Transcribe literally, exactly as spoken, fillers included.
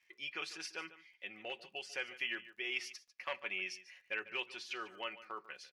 ecosystem and multiple seven-figure based companies that are built to serve one purpose.